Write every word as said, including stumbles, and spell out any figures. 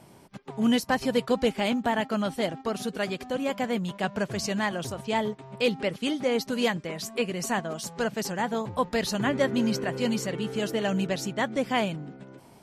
Un espacio de COPE Jaén para conocer, por su trayectoria académica, profesional o social, el perfil de estudiantes, egresados, profesorado o personal de Administración y Servicios de la Universidad de Jaén.